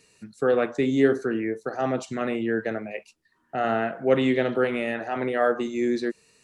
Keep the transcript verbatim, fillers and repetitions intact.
for like the year for you, for how much money you're going to make. Uh, what are you going to bring in? How many R V Us are